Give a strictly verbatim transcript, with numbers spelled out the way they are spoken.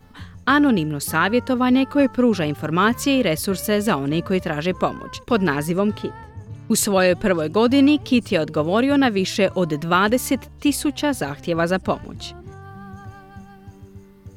Anonimno savjetovanje koje pruža informacije i resurse za one koji traže pomoć, pod nazivom Kit. U svojoj prvoj godini Kit je odgovorio na više od dvadeset tisuća zahtjeva za pomoć.